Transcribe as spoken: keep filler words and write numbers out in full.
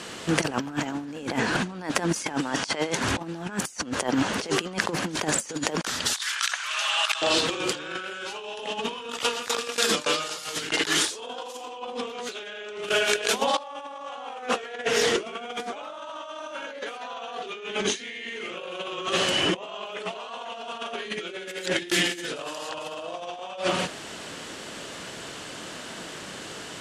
de la Marea Unire. Nu ne dăm seama ce onorați suntem, ce binecuvântați suntem.